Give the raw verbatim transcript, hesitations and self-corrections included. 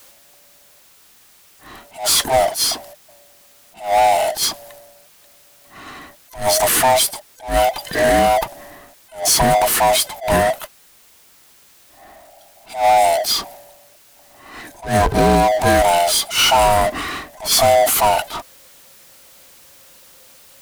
He squints. He lies. There's the first black period inside the first black. He lies. Where all bodies share the same fact.